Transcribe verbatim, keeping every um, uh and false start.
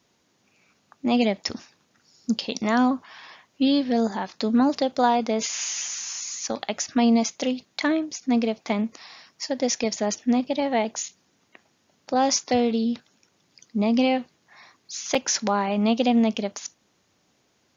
negative two. Okay, now we will have to multiply this, so x minus three times negative ten, so this gives us negative x plus thirty, negative six y, negative negative